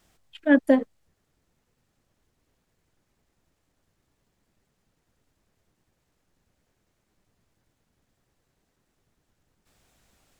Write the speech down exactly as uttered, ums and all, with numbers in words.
पता है।